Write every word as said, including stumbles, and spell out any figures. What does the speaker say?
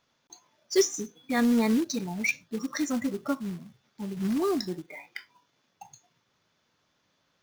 Ceci permit à Michel-Ange de représenter le corps humain dans le moindre détail.